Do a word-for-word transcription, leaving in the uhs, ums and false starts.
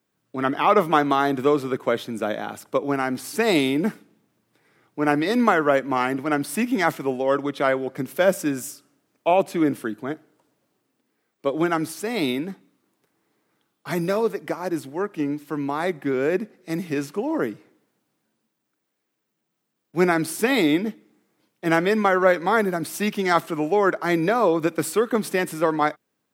When I'm out of my mind, those are the questions I ask. But when I'm sane, when I'm in my right mind, when I'm seeking after the Lord, which I will confess is all too infrequent, but when I'm sane, I know that God is working for my good and His glory. When I'm sane and I'm in my right mind and I'm seeking after the Lord, I know that the circumstances are my,